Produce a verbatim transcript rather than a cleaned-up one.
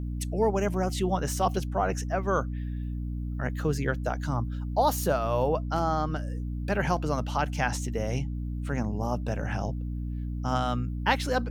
or whatever else you want. The softest products ever are at cozy earth dot com. Also, um, BetterHelp is on the podcast today. Freaking love BetterHelp. Um, actually,